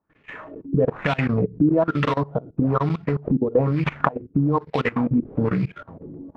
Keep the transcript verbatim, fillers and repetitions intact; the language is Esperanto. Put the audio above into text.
Verŝajne tial rosa tiom enkoloremis kaj tio kolerigis min.